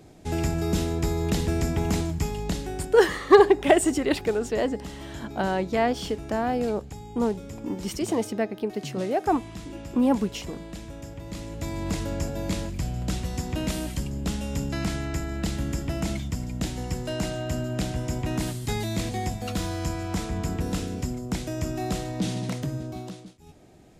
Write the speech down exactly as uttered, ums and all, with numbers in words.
Катя Терешко на связи. Я считаю, ну, действительно себя каким-то человеком необычным.